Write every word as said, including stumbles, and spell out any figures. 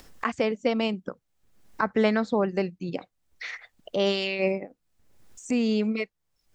hacer cemento a pleno sol del día. Eh, sí,